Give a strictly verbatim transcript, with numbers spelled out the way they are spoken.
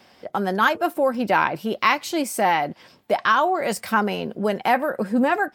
On the night before he died, he actually said, the hour is coming whenever, whomever